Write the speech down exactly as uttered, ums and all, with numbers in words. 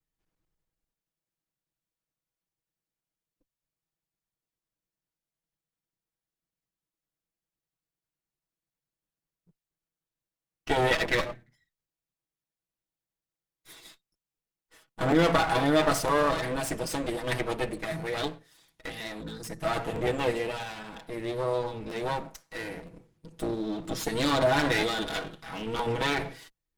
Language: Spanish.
Que, que a mí me, pa- a mí me pasó en una situación que ya no es hipotética, es real. Eh, se estaba atendiendo y era, y digo, le digo, eh, tu, tu señora, le digo al- al- a un hombre